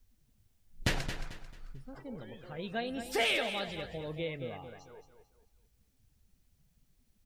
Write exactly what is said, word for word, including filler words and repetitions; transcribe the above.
ふざけんなも大概にせえよマジでこのゲームは。